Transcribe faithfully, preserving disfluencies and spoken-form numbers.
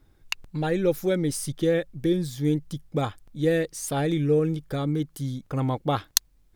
mai lɔfuɛ mɛ sikɛ bé nzuen tikpa yɛ́ saayili lɔ́ ní kaa mɛ́ti klamakpá.